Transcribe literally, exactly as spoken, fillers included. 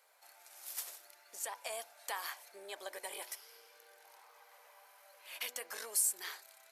За это не благодарят. Это грустно.